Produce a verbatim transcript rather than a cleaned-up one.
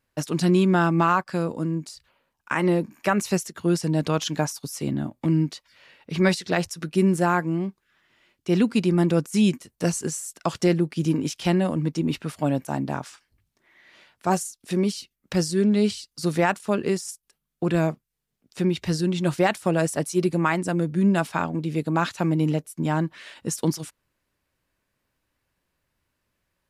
Er ist Unternehmer, Marke und eine ganz feste Größe in der deutschen Gastroszene. Und ich möchte gleich zu Beginn sagen, der Luki, den man dort sieht, das ist auch der Luki, den ich kenne und mit dem ich befreundet sein darf. Was für mich persönlich so wertvoll ist oder für mich persönlich noch wertvoller ist als jede gemeinsame Bühnenerfahrung, die wir gemacht haben in den letzten Jahren, ist unsere